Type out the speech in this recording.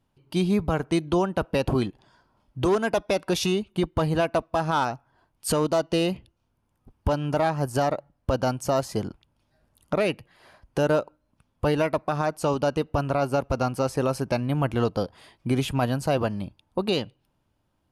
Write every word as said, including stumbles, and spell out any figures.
की ही भरती दोन टप्प्यात होईल। दोन टप्प्यात कशी की पहिला टप्पा हा चौदा ते पंधरा हजार पदांचा असेल, राईट। तर पहिला टप्पा हा चौदा ते पंधरा हजार पदांचा असेल असं त्यांनी म्हटलेलं होतं गिरीश महाजन साहेबांनी, ओके।